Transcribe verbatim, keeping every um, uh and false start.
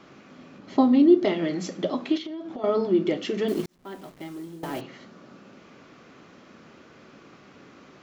For many parents, the occasional quarrel with their children is part of family life.